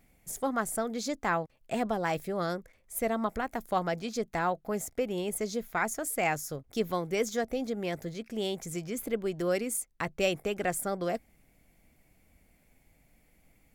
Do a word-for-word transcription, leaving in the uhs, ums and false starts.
Transformação digital. Herbalife One será uma plataforma digital com experiências de fácil acesso, que vão desde o atendimento de clientes e distribuidores até a integração do ecossistema